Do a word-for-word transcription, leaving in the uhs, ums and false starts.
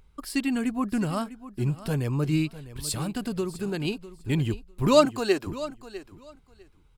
New York city నడిబొడ్డున ఇంత నెమ్మది, ప్రశాంతత దొరుకుతుందని నేను ఎప్పుడూ అనుకోలేదు.